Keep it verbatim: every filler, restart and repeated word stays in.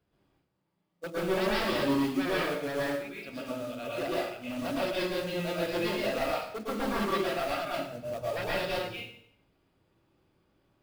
Bagaimana diri juga dalam kesempatan raja yang mana kaitan dengan materi ini adalah untuk memberikan arahan kepada para wajib